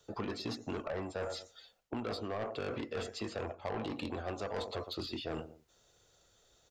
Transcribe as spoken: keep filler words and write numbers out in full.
Polizisten im Einsatz, um das Nordderby F C Sankt Pauli gegen Hansa Rostock zu sichern.